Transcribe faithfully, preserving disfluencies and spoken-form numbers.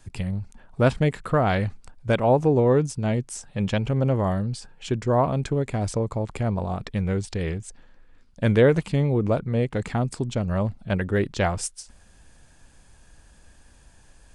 The king, let make cry, that all the lords, knights, and gentlemen of arms should draw unto a castle called Camelot in those days, and there the king would let make a council general and a great jousts.